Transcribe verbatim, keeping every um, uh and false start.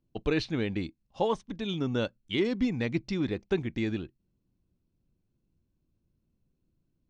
ഓപ്പറേഷന് വേണ്ടി ഹോസ്പിറ്റലിൽ നിന്ന് എ ബി നെഗറ്റീവ് രക്തം കിട്ടിയതിൽ